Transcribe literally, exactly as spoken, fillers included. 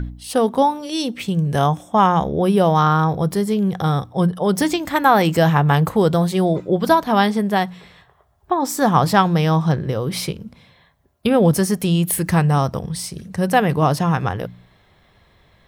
手工艺品的话，我有啊，我最近呃，我我最近看到了一个还蛮酷的东西，我我不知道台湾现在貌似好像没有很流行，因为我这是第一次看到的东西，可是在美国好像还蛮流行。